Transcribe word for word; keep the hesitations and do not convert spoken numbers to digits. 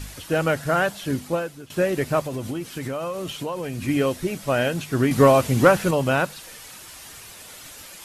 Democrats who fled the state a couple of weeks ago, slowing G O P plans to redraw congressional maps